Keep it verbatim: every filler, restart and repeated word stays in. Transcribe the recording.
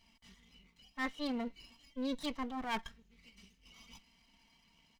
Афина, Никита дурак.